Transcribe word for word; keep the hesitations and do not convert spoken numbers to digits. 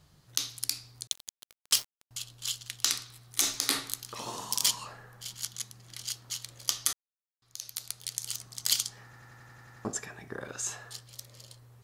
That's kind of gross.